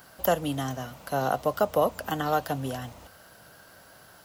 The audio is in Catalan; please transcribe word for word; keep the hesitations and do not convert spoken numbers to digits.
Determinada, que a poc a poc anava canviant.